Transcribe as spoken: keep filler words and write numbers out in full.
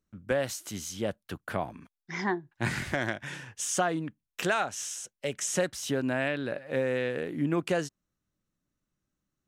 Best is yet to come. Ça a une classe exceptionnelle, euh, une occasion